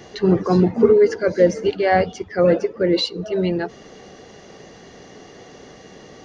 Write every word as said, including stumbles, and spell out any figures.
umurwa mukuru witwa Brasilia, kikaba gikoresha indimi na